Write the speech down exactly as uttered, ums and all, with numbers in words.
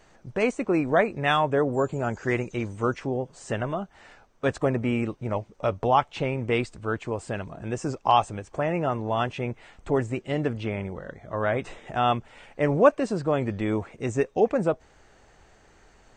Basically, right now they're working on creating a virtual cinema. It's going to be, you know, a blockchain-based virtual cinema, and this is awesome. It's planning on launching towards the end of January, all right? Um, and what this is going to do is it opens up